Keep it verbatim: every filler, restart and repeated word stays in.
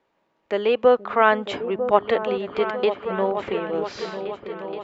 The labor crunch reportedly did it no favors.